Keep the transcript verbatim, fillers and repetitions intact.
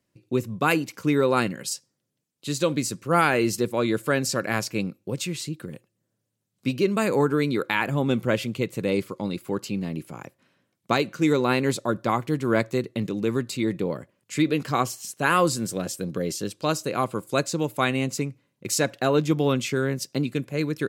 with Bite clear aligners. Just don't be surprised if all your friends start asking, what's your secret? Begin by ordering your at-home impression kit today for only fourteen ninety-five. Bite clear aligners are doctor-directed and delivered to your door. Treatment costs thousands less than braces, plus they offer flexible financing, accept eligible insurance, and you can pay with your